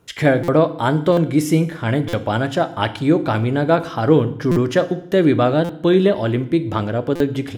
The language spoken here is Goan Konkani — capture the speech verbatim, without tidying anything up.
खेळगडो आंतोन गीसिंक हाणें जपानाच्या आकियो कामिनागाक हारोवन जुडोच्या उक्त्या विभागांत पयलें ऑलिंपीक भांगरा पदक जिखलें.